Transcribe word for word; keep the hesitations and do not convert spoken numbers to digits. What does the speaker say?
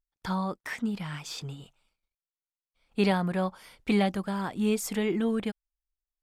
더 크니라 하시니 이러함으로 빌라도가 예수를 놓으려